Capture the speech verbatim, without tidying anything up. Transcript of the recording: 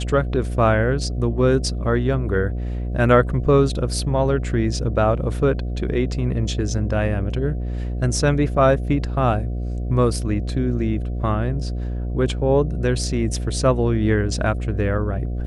destructive fires, the woods are younger and are composed of smaller trees about a foot to eighteen inches in diameter and seventy-five feet high, mostly two-leaved pines, which hold their seeds for several years after they are ripe.